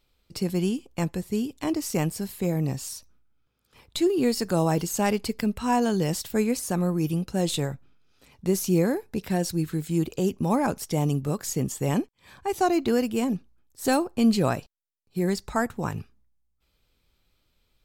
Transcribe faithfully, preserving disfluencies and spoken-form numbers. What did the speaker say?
Creativity, empathy, and a sense of fairness. Two years ago, I decided to compile a list for your summer reading pleasure. This year, because we've reviewed eight more outstanding books since then, I thought I'd do it again. So enjoy. Here is part one.